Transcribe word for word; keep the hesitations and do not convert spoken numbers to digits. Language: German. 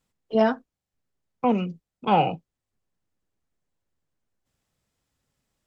Ja. Oh, oh.